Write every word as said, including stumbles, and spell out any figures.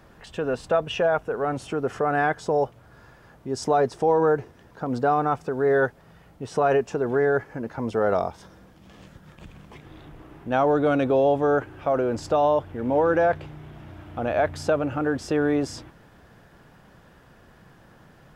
Next to the stub shaft that runs through the front axle, it slides forward, comes down off the rear, you slide it to the rear, and it comes right off. Now we're going to go over how to install your mower deck on an X seven hundred series